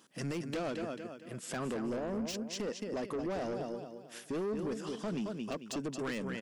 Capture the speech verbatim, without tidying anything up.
And they and dug, they dug and found, found a large pit like a well, filled with honey up to the brim.